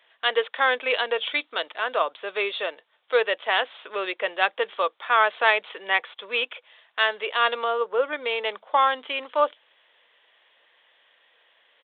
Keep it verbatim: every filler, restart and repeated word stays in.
and is currently under treatment and observation. Further tests will be conducted for parasites next week, and the animal will remain in quarantine for